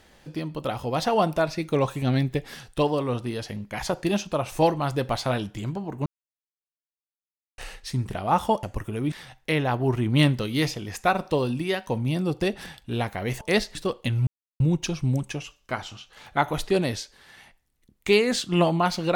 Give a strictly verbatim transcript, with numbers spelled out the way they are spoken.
tiempo trabajo, vas a aguantar psicológicamente todos los días en casa, tienes otras formas de pasar el tiempo, porque sin trabajo, porque lo he visto, el aburrimiento y es el estar todo el día comiéndote la cabeza. Es esto en muchos, muchos casos. La cuestión es, ¿qué es lo más grave